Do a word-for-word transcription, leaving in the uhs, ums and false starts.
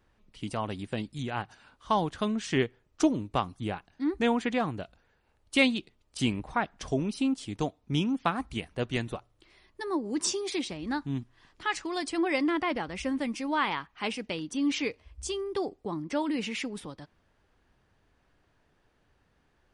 提交了一份议案，号称是重磅议案。嗯，内容是这样的：建议尽快重新启动民法典的编纂。那么吴清是谁呢？嗯，他除了全国人大代表的身份之外啊，还是北京市京度广州律师事务所的